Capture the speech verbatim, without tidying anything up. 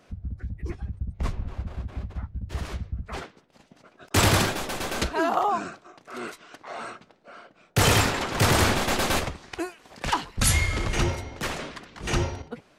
Help!